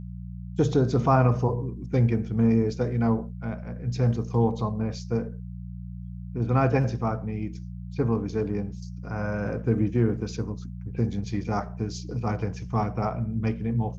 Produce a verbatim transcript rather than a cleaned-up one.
just as a final thought, thinking for me is that, you know, uh, in terms of thoughts on this, that there's an identified need, civil resilience, uh, the review of the Civil Contingencies Act has, has identified that and making it more